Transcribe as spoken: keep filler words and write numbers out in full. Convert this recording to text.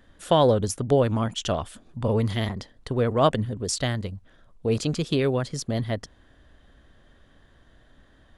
followed as the boy marched off, bow in hand, to where Robin Hood was standing, waiting to hear what his men had